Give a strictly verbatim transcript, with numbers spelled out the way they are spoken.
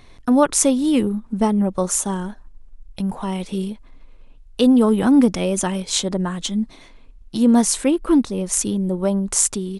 "And what say you, venerable sir?" inquired he. "In your younger days, I should imagine, you must frequently have seen the winged steed